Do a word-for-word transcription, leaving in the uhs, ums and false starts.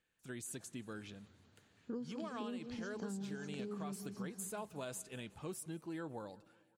three sixty version. You are on a perilous journey across the Great Southwest in a post-nuclear world.